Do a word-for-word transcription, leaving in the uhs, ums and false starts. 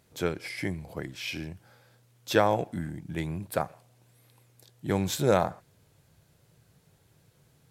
这训诲师，交与灵长。勇士啊，